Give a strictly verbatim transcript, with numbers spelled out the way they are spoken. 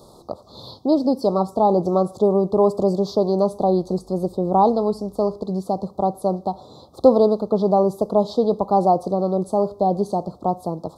Между тем, Австралия демонстрирует рост разрешений на строительство за февраль на восемь целых три десятых процента, в то время как ожидалось сокращение показателя на ноль целых пять десятых процента.